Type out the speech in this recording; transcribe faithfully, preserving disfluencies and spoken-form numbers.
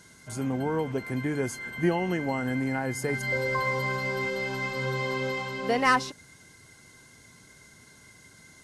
in the world that can do this, the only one in the United States. The national